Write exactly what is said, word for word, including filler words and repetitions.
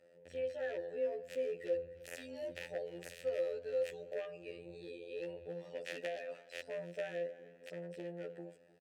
接下来我会用这个金红色的珠光眼影，我好期待哦，放在中间的部分。